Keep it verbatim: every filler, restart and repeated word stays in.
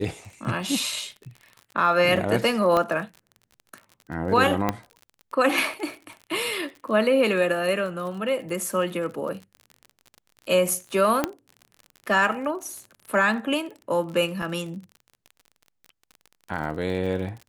Ay, a ver, A te ver, tengo otra. a ver el ¿Cuál, honor. cuál, cuál es el verdadero nombre de Soldier Boy? ¿Es John, Carlos, Franklin o Benjamín? A ver,